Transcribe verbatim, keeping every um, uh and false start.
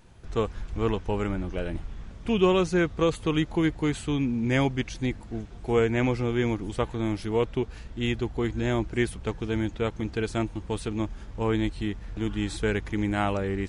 To vrlo povremeno gledanje. Tu dolaze prosto likovi koji su neobični, koje ne možemo da vidimo u svakodnevnom životu i do kojih nemamo pristup, tako da mi je to jako interesantno, posebno ovi neki ljudi iz sfere kriminala ili